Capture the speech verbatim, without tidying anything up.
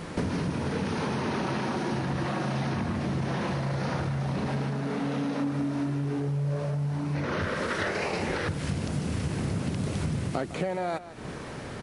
I cannot